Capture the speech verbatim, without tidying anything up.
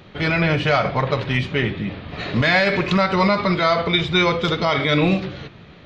ਇਹਨਾਂ ਨੇ ਹੁਸ਼ਿਆਰਪੁਰ ਤਫਤੀਸ਼ ਭੇਜਤੀ। ਮੈਂ ਇਹ ਪੁੱਛਣਾ ਚਾਹੁੰਦਾ ਪੰਜਾਬ ਪੁਲਿਸ ਦੇ ਉੱਚ ਅਧਿਕਾਰੀਆਂ ਨੂੰ